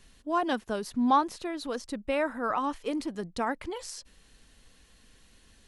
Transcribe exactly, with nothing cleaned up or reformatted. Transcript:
One of those monsters was to bear her off into the darkness?